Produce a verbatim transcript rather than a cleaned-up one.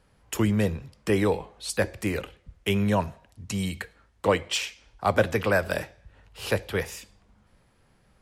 Twymyn, Deo, Stepdir, Eingion, Dig, Goetsch, Aberdegleddau, Lletwyth.